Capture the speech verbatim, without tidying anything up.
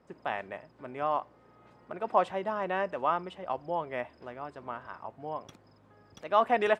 สิบแปดเนี่ยมันก็มันก็พอใช้ได้นะแต่ว่าไม่ใช่ออฟม่วงไงแล้วก็จะมาหาออฟม่วงแต่ก็แค่นี้แหละ